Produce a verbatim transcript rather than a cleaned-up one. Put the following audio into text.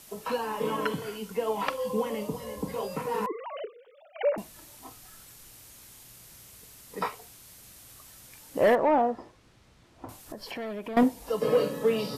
There it was. Let's try it again. The boyfriend.